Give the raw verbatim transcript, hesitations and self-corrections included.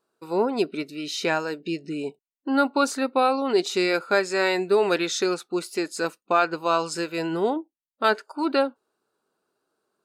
Вонь предвещала беды. Но после полуночи хозяин дома решил спуститься в подвал за вином. Откуда?